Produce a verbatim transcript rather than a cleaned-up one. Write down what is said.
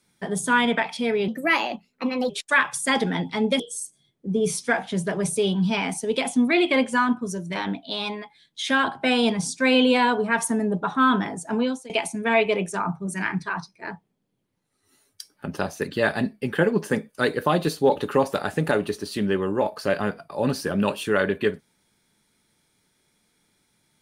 The cyanobacteria grow and then they trap sediment, and this these structures that we're seeing here. So we get some really good examples of them in Shark Bay in Australia. We have some in the Bahamas, and we also get some very good examples in Antarctica. Fantastic. Yeah. And incredible to think, like, if I just walked across that, I think I would just assume they were rocks. I, I honestly, I'm not sure I would have given